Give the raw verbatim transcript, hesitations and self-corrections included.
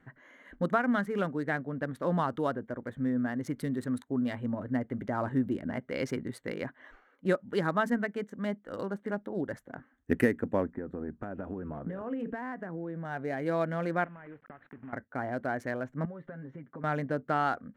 Mutta varmaan silloin, kun ikään kuin tämmöistä omaa tuotetta rupesi myymään, niin sitten syntyi semmoista kunnianhimoa, että näiden pitää olla hyviä näiden esitysten. Ja jo, ihan vaan sen takia, että me oltaisiin tilattu uudestaan. Ja keikkapalkkiot oli päätä huimaavia. Ne oli päätä huimaavia, joo. Ne oli varmaan just kaksikymmentä markkaa ja jotain sellaista. Mä muistan sitten, kun mä olin tota,